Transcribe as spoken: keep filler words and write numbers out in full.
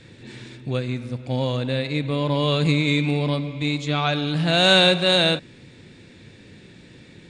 وإذ قال إبراهيم رب اجعل هذا